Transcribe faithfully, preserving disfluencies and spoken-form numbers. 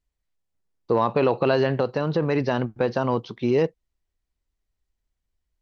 तो वहां पे लोकल एजेंट होते हैं, उनसे मेरी जान पहचान हो चुकी है।